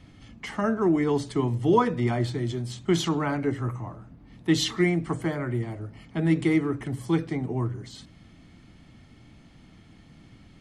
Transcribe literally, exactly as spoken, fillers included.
turned her wheels to avoid the ICE agents who surrounded her car. They screamed profanity at her, and they gave her conflicting orders.